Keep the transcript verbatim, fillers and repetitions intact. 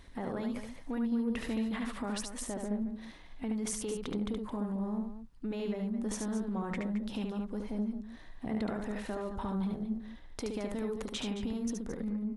At length, when he would fain have crossed the Severn, and escaped into Cornwall, Mabon, the son of Modron, came up with him, and Arthur fell upon him, together with the champions of Britain,